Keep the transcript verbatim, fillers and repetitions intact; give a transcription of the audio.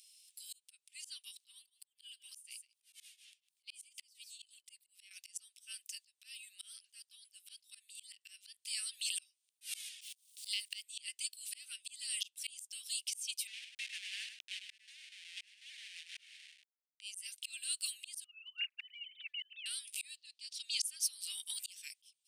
groupe plus important qu'on ne le pensait. Les États-Unis ont découvert des empreintes de pas humains datant de vingt-trois mille à vingt et un mille ans. L'Albanie a découvert un village préhistorique situé. Les archéologues ont mis au jour un vieux de quatre mille cinq cents ans en Irak.